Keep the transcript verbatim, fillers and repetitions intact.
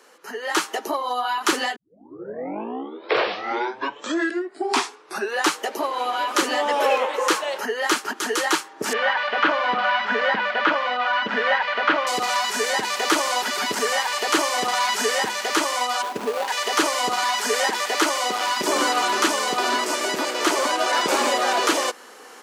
Pull up the poor, pull up the people, pull up the poor, pull up the people, pull up, pull up, pull up the poor, pull up the poor, pull up the poor, pull up the poor, pull up the poor, pull up the poor, pull up the poor, pull up the poor, poor, poor, poor.